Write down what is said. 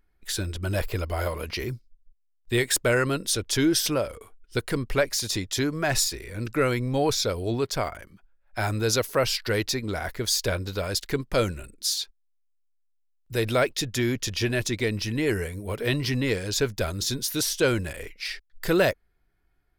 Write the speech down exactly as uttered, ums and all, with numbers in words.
and molecular biology. The experiments are too slow, the complexity too messy and growing more so all the time, and there's a frustrating lack of standardized components. They'd like to do to genetic engineering what engineers have done since the Stone Age: collect